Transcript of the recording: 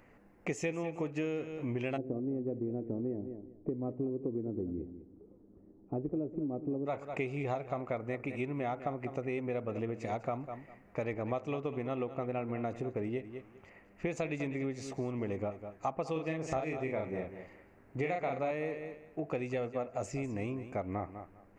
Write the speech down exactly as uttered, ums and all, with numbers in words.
ਕਿਸੇ ਨੂੰ ਕੁਝ ਮਿਲਣਾ ਚਾਹੁੰਦੇ ਹਾਂ ਜਾਂ ਦੇਣਾ ਚਾਹੁੰਦੇ ਹਾਂ ਤੇ ਮਤਲਬ ਤੋਂ ਬਿਨਾਂ ਦਈਏ। ਅੱਜ ਕੱਲ੍ਹ ਅਸੀਂ ਮਤਲਬ ਰੱਖ ਕੇ ਹੀ ਹਰ ਕੰਮ ਕਰਦੇ ਹਾਂ ਕਿ ਇਹਨੂੰ ਮੈਂ ਆਹ ਕੰਮ ਕੀਤਾ ਤੇ ਇਹ ਮੇਰਾ ਬਦਲੇ ਵਿੱਚ ਆਹ ਕੰਮ ਕਰੇਗਾ। ਮਤਲਬ ਤੋਂ ਬਿਨਾਂ ਲੋਕਾਂ ਦੇ ਨਾਲ ਮਿਲਣਾ ਸ਼ੁਰੂ ਕਰੀਏ, ਫਿਰ ਸਾਡੀ ਜ਼ਿੰਦਗੀ ਵਿੱਚ ਸਕੂਨ ਮਿਲੇਗਾ। ਆਪਾਂ ਸੋਚਦੇ ਹਾਂ ਕਿ ਸਾਰੇ ਇੱਦਾਂ ਕਰਦੇ ਆ, ਜਿਹੜਾ ਕਰਦਾ ਹੈ ਉਹ ਕਰੀ ਜਾਵੇ, ਪਰ ਅਸੀਂ ਨਹੀਂ ਕਰਨਾ।